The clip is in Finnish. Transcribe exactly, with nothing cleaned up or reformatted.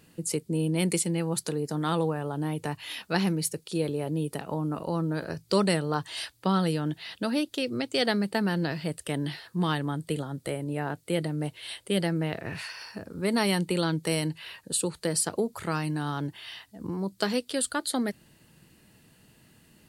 Sit niin entisen Neuvostoliiton alueella näitä vähemmistökieliä, niitä on, on todella paljon. No Heikki, me tiedämme tämän hetken maailman tilanteen ja tiedämme, tiedämme Venäjän tilanteen suhteessa Ukrainaan, mutta Heikki, jos katsomme